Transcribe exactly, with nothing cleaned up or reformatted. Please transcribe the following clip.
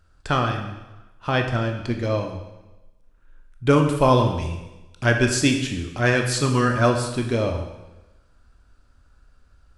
Time, high time to go. Don't follow me, I beseech you, I have somewhere else to go.